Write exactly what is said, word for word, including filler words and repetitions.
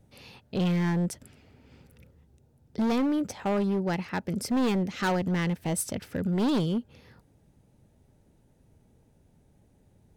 And let me tell you what happened to me and how it manifested for me.